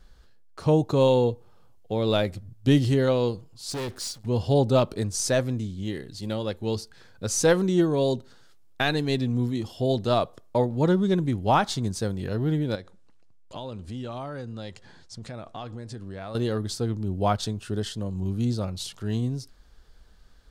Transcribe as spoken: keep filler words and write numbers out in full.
Coco or like Big Hero six will hold up in seventy years? You know, like will a seventy year old animated movie hold up? Or what are we going to be watching in seventy years? Are we going to be like all in V R and like some kind of augmented reality? Or are we still going to be watching traditional movies on screens?